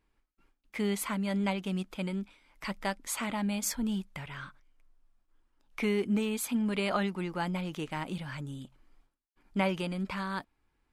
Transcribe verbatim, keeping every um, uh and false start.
그 사면 날개 밑에는 각각 사람의 손이 있더라. 그 네 생물의 얼굴과 날개가 이러하니 날개는 다